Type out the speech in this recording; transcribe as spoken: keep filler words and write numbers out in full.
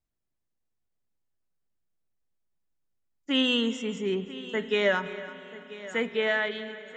Sí, sí, sí, se queda, se queda ahí.